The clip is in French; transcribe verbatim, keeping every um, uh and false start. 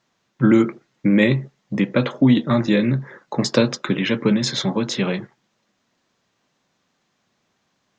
Le mai, des patrouilles indiennes constatent que les Japonais se sont retirés.